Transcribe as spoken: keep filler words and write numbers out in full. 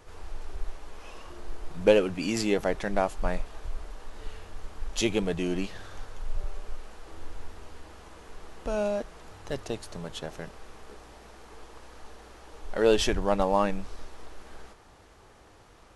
Bet it would be easier if I turned off my Jigamadoody. But that takes too much effort. I really should run a line.